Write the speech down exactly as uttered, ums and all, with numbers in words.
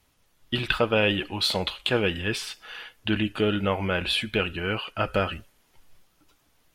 Il travaille au Centre Cavaillés de l'École normale supérieure à Paris.